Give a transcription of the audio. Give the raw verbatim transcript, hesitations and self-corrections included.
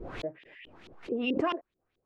He talks